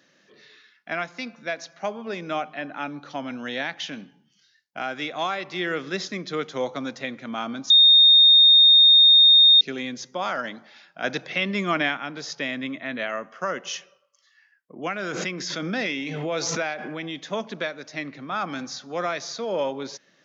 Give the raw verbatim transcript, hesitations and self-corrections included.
And I think that's probably not an uncommon reaction. Uh, the idea of listening to a talk on the Ten Commandments is particularly inspiring, uh, depending on our understanding and our approach. One of the things for me was that when you talked about the Ten Commandments, what I saw was